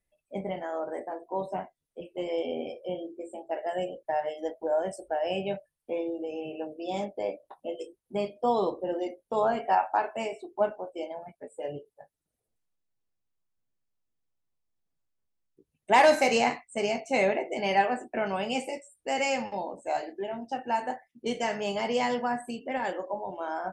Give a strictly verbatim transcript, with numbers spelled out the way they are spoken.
entrenador de tal cosa, este, el que se encarga del, del cuidado de su cabello, el de los dientes, el de, de todo, pero de toda, de cada parte de su cuerpo tiene un especialista. Claro, sería, sería chévere tener algo así, pero no en ese extremo. O sea, yo tuviera mucha plata y también haría algo así, pero algo como más,